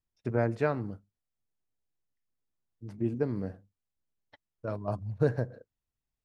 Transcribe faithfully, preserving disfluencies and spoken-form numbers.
Sibel Can mı? Bildin mi? Tamam.